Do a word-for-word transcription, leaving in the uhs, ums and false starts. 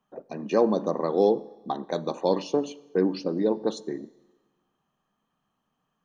En Jaume Tarragó, mancat de forces, féu cedir el castell.